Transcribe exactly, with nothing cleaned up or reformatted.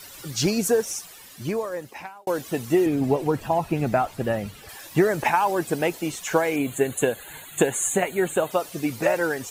Jesus, you are empowered to do what we're talking about today. You're empowered to make these trades and to, to set yourself up to be better and